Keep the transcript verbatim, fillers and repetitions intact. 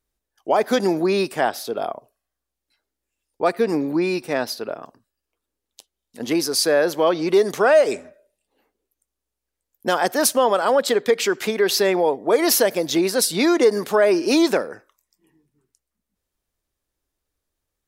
Why couldn't we cast it out? Why couldn't we cast it out? And Jesus says, well, you didn't pray. Now, at this moment, I want you to picture Peter saying, well, wait a second, Jesus, you didn't pray either.